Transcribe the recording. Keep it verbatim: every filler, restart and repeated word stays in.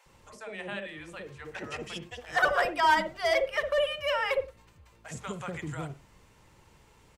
Looks on your head and you just like jumping around like a kid. Oh my god, Nick, what are you doing? I smell fucking drunk.